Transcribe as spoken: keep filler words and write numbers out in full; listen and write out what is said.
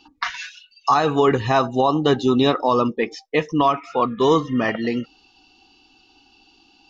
I would have won the Junior Olympics if not for those meddling